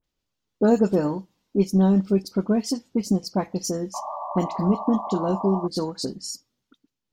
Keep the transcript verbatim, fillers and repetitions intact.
Burgerville is known for its progressive business practices and commitment to local resources.